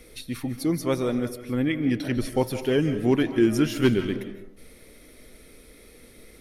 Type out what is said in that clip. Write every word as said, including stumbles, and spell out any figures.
die Funktionsweise eines Planetengetriebes vorzustellen, wurde Ilse schwindelig.